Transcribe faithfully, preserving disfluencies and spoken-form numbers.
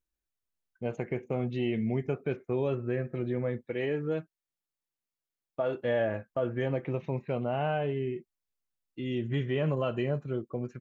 nessa questão de muitas pessoas dentro de uma empresa fa- é, fazendo aquilo funcionar e, e vivendo lá dentro como se